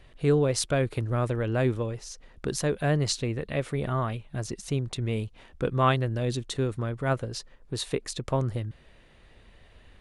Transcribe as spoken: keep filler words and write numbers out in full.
He always spoke in rather a low voice, but so earnestly that every eye, as it seemed to me, but mine and those of two of my brothers, was fixed upon him.